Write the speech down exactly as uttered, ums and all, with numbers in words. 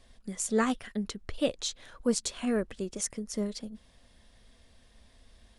like unto pitch was terribly disconcerting.